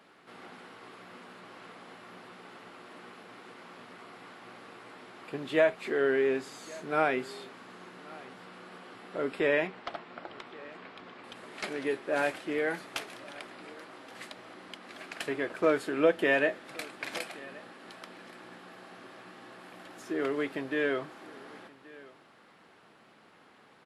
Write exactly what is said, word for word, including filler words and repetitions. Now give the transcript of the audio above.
Conjecture is nice. Okay. I'm going to get back here. Take a closer look at it. See what we can do.